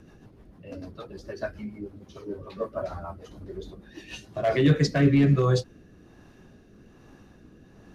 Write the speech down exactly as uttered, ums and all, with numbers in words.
Eh, entonces estáis aquí muchos de vosotros para descubrir esto. Para aquellos que estáis viendo esto,